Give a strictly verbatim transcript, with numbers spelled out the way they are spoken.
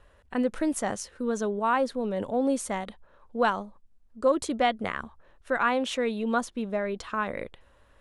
And the princess, who was a wise woman, only said, "Well, go to bed now, for I am sure you must be very tired."